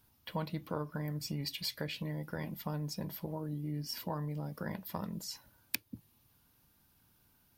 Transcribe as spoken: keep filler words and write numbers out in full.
Twenty programs use discretionary grant funds and four use formula grant funds.